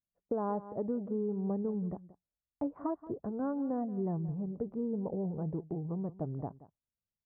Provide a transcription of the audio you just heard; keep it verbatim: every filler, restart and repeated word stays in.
class ꯑꯗꯨꯒꯤ ꯃꯅꯨꯡꯗ ꯑꯩꯍꯥꯛꯀꯤ ꯑꯉꯥꯡꯅ ꯂꯝ ꯍꯦꯟꯕꯒꯤ ꯃꯑꯣꯡ ꯑꯗꯨ ꯎꯕ ꯃꯇꯝꯗ